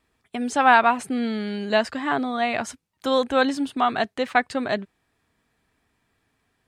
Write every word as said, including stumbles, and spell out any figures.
Jamen, så var jeg bare sådan, lad os gå hernede af, og så, du ved, det var ligesom som om, at det faktum, at